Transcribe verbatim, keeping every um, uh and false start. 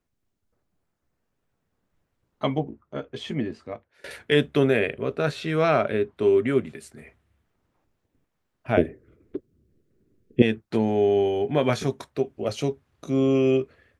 あ、僕、あ、趣味ですか？えっとね、私は、えっと、料理ですね。はい。えっと、まあ、和食と、和食